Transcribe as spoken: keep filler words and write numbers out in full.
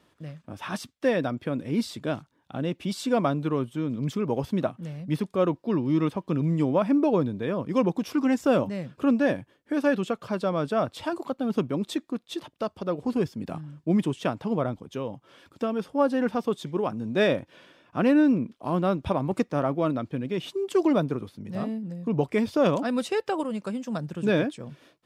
네. 사십 대 남편 A씨가 아내 B씨가 만들어준 음식을 먹었습니다. 네. 미숫가루, 꿀, 우유를 섞은 음료와 햄버거였는데요. 이걸 먹고 출근했어요. 네. 그런데 회사에 도착하자마자 체한 것 같다면서 명치 끝이 답답하다고 호소했습니다. 음. 몸이 좋지 않다고 말한 거죠. 그 다음에 소화제를 사서 집으로 왔는데 아내는 아, 난 밥 안 먹겠다라고 하는 남편에게 흰죽을 만들어줬습니다. 네, 네. 그걸 먹게 했어요. 아니 뭐 체했다 그러니까 흰죽 만들어줬겠죠. 네.